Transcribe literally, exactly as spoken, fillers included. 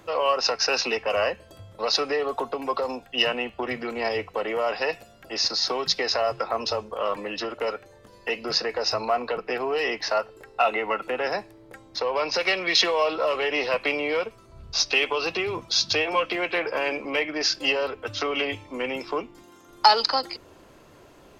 और सक्सेस लेकर आए। वसुदेव कुटुंबकम यानी पूरी दुनिया एक परिवार है, इस सोच के साथ हम सब मिलजुल कर एक दूसरे का सम्मान करते हुए एक साथ आगे बढ़ते रहे। So once again wish you all a very happy new year. Stay positive, stay motivated and make this year truly meaningful. Alka